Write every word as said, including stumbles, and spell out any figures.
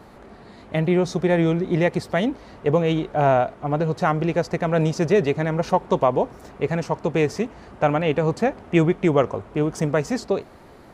Anterior superior iliac spine এবং এই আমাদের হচ্ছে আম্বিলিকাস থেকে আমরা নিচে যে যেখানে আমরা শক্ত পাবো এখানে শক্ত পেয়েছি, তার মানে এটা হচ্ছে পিউবিক টিউবারকল, পিউবিক সিম্পাইসিস। তো